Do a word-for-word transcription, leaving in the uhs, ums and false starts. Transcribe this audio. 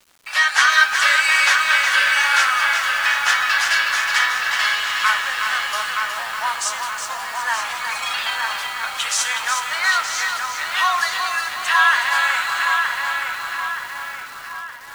Kissing your lips and holding you tight.